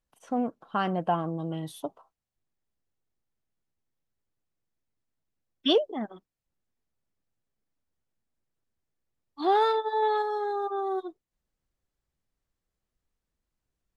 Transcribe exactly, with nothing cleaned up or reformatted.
Tın hanedanına mensup. Değil mi? Ha,